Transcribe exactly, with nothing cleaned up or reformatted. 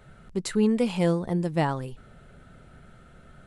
Between the hill and the valley.